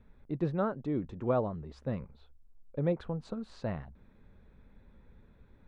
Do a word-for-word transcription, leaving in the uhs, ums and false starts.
It does not do to dwell on these things. It makes one so sad.